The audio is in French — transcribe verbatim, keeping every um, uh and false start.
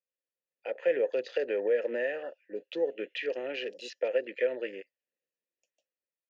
Après le retrait de Werner, le Tour de Thuringe disparaît du calendrier.